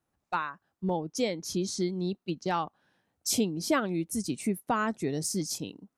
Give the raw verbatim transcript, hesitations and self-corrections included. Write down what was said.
把某件其实你比较倾向于自己去发掘的事情